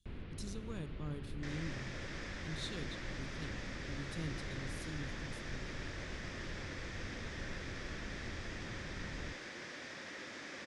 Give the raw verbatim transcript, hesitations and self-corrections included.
It is a word borrowed from remember, and should, we think, be returned to them as soon as possible.